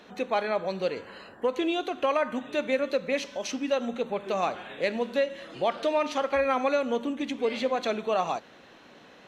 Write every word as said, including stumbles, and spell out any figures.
ঢুকতে পারে না বন্দরে। প্রতিনিয়ত ট্রলার ঢুকতে বেরোতে বেশ অসুবিধার মুখে পড়তে হয়। এর মধ্যে বর্তমান সরকারের আমলেও নতুন কিছু পরিষেবা চালু করা হয়।